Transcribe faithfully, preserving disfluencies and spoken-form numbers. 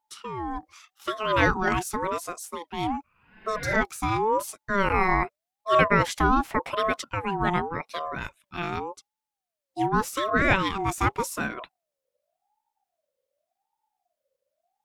to figuring out why someone isn't sleeping. The toxins are universal for pretty much everyone I'm working with, and you will see why in this episode.